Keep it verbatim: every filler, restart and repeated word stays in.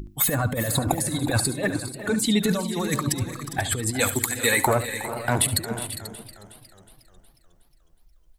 Pour faire appel à son conseiller personnel, comme s'il était dans le bureau d'à côté. À choisir, vous préférez quoi? Un tuto?